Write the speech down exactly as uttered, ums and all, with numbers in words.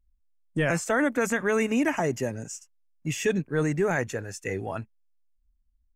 Yeah. A startup doesn't really need a hygienist. You shouldn't really do a hygienist day one.